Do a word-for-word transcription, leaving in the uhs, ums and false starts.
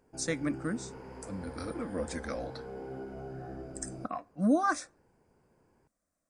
segment, Chris? I've never heard of Roger Gold. Oh, what?